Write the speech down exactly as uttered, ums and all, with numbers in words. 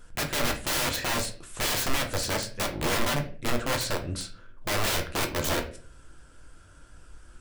Because a phrase has force and emphasis, it will link into a sentence or replicate with it.